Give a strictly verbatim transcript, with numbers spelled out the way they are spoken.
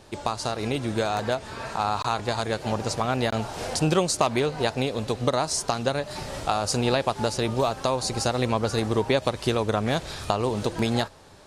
Di pasar ini juga ada harga-harga uh, komoditas pangan yang cenderung stabil, yakni untuk beras standar uh, senilai empat belas ribu atau sekitar lima belas ribu rupiah per kilogramnya. Lalu untuk minyak